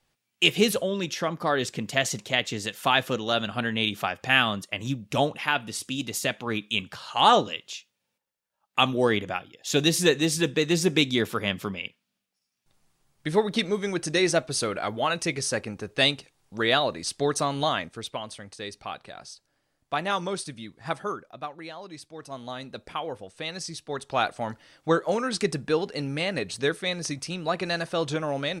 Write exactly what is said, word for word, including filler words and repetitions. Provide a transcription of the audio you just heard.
if his only trump card is contested catches at five foot eleven, one hundred eighty-five pounds, and you don't have the speed to separate in college, I'm worried about you. So this is a, this is a big, this is a big year for him, for me. Before we keep moving with today's episode, I want to take a second to thank Reality Sports Online for sponsoring today's podcast. By now, most of you have heard about Reality Sports Online, the powerful fantasy sports platform where owners get to build and manage their fantasy team like an N F L general manager.